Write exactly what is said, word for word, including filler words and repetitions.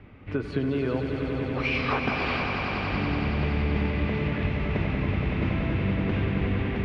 To Sunil.